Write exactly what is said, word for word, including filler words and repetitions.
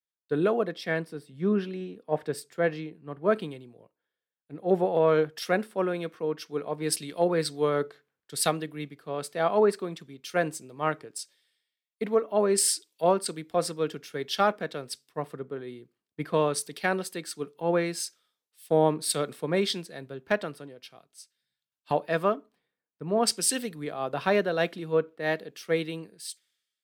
the lower the chances usually of the strategy not working anymore. An overall trend following approach will obviously always work to some degree because there are always going to be trends in the markets. It will always also be possible to trade chart patterns profitably because the candlesticks will always form certain formations and build patterns on your charts. However, the more specific we are, the higher the likelihood that a trading